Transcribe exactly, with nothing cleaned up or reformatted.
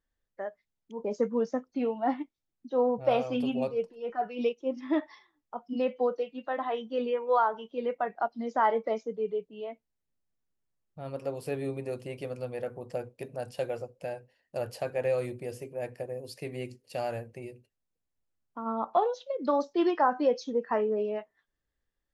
वो कैसे भूल सकती हूँ मैं, जो हाँ पैसे वो तो ही नहीं बहुत। देती है कभी, लेकिन अपने पोते की पढ़ाई के लिए वो आगे के लिए पढ़, अपने सारे पैसे दे देती है। हाँ मतलब उसे भी उम्मीद होती है कि मतलब मेरा पोता कितना अच्छा कर सकता है, और अच्छा करे और यूपीएससी क्रैक करे, उसकी भी एक चाह रहती है। हाँ, और उसमें दोस्ती भी काफी अच्छी दिखाई गई है।